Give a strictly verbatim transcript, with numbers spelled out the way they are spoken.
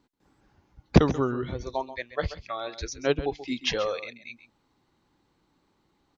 Carew has long been recognized as a notable figure in English literature.